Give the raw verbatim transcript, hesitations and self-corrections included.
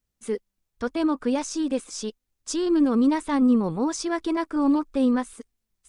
ず、とても悔しいですし、チームの皆さんにも申し訳なく思っています。